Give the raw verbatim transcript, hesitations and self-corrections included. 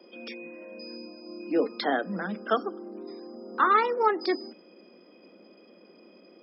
Your turn, Michael. I want to